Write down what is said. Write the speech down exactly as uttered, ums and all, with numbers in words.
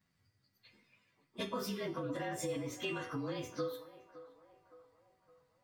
Es posible encontrarse en esquemas como estos